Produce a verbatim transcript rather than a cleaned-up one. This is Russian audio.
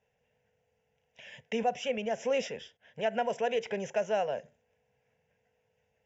Ты вообще меня слышишь? Ни одного словечка не сказала.